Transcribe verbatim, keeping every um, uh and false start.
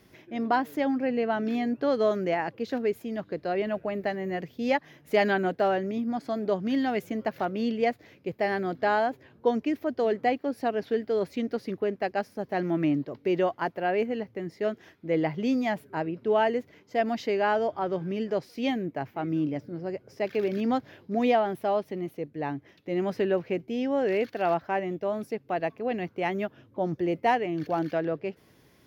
en base a un relevamiento donde a aquellos vecinos que todavía no cuentan energía se han anotado el mismo. Son dos mil novecientas familias que están anotadas. Con kit fotovoltaico se ha resuelto doscientos cincuenta casos hasta el momento, pero a través de la extensión de las líneas habituales ya hemos llegado a dos mil doscientas familias, o sea que venimos muy avanzados en ese plan. Tenemos el objetivo de trabajar entonces para que, bueno, este año completar en cuanto a lo que es